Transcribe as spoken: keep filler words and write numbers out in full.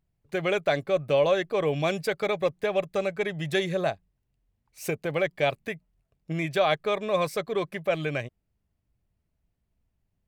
ଯେତେବେଳେ ତାଙ୍କ ଦଳ ଏକ ରୋମାଞ୍ଚକର ପ୍ରତ୍ୟାବର୍ତ୍ତନ କରି ବିଜୟୀ ହେଲା, ସେତେବେଳେ କାର୍ତ୍ତିକ ନିଜ ଆକର୍ଣ୍ଣ ହସକୁ ରୋକି ପାରିଲେ ନାହିଁ।